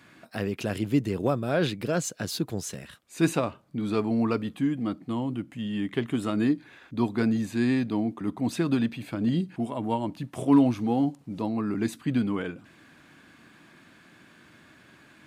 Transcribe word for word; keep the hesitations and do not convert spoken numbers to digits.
avec l'arrivée des rois mages grâce à ce concert. C'est ça. Nous avons l'habitude maintenant, depuis quelques années, d'organiser donc le concert de l'Épiphanie pour avoir un petit prolongement dans l'esprit de Noël.